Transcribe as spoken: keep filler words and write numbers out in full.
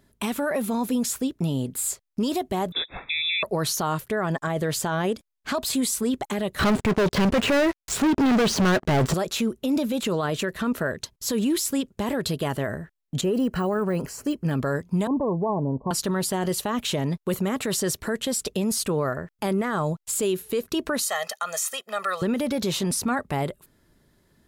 Ever-evolving sleep needs. Need a bed or softer on either side? Helps you sleep at a comfortable temperature? Sleep Number smart beds let you individualize your comfort, so you sleep better together. J D Power ranks Sleep Number number one in customer satisfaction with mattresses purchased in-store. And now, save fifty percent on the Sleep Number limited edition smart bed